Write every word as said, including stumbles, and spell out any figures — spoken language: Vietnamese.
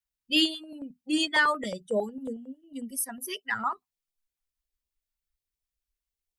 Đi đi đâu để trốn những những cái sấm sét đó?